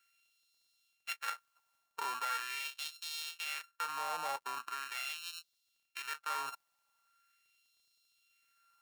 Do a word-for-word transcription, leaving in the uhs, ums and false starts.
Daí,